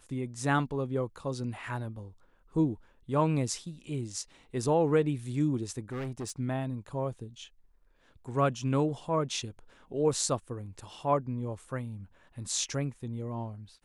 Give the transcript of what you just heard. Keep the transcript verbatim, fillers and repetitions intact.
the example of your cousin Hannibal, who, young as he is, is already viewed as the greatest man in Carthage. Grudge no hardship or suffering to harden your frame and strengthen your arms.